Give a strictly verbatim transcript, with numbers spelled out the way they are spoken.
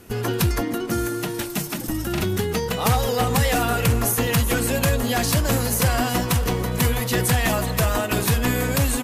Ağlama yarım, sil gözünün yaşını sen. Gül keçe yattan özünü üzme.